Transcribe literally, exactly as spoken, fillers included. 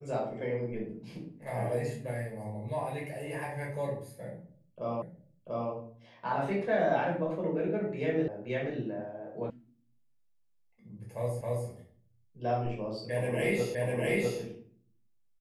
بس على فكرة جامد جدا. اه العيش بقى ما ممنوع عليك اي حاجه فيها كاربس، فاهم. اه. اه. على فكرة عارف بافلو برجر بيعمل بيعمل آه، وج... بتهزر. لا مش بهزر، يعني بافلو برجر بعيش. بافلو برجر في